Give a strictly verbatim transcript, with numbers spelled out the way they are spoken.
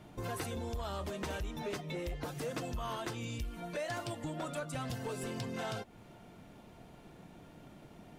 kasimu waabwe ngali mpedde ate mu maanyi beera mugumu totya mukozi munna